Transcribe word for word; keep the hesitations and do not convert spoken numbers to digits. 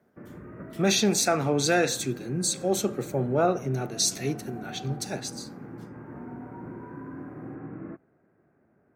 Mission San Jose students also perform well in other state and national tests.